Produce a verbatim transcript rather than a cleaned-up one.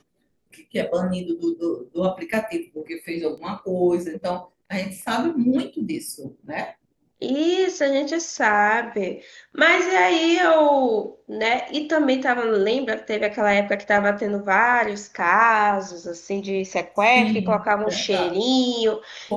que é banido do, do, do aplicativo porque fez alguma coisa. Então, a gente sabe muito disso, né? Isso, a gente sabe. Mas aí eu, né? E também tava, lembra que teve aquela época que tava tendo vários casos assim de sequestro que Sim, colocavam um verdade. cheirinho